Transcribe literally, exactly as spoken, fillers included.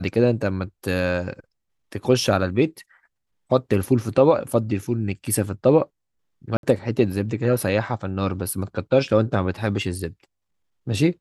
بعد كده انت اما ت- تخش على البيت، حط الفول في طبق، فضي الفول من الكيسه في الطبق، وهاتك حته زبده كده وسيحها في النار، بس ما تكترش لو انت ما بتحبش الزبده. ماشي.